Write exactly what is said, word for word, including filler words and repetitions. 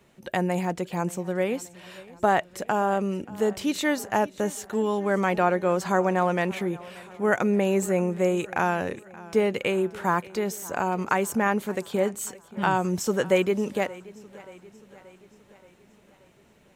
and they had to cancel the race. But um, the teachers at the school where my daughter goes, Harwin Elementary, were amazing. They uh, did a practice um, Iceman for the kids um, so that they didn't get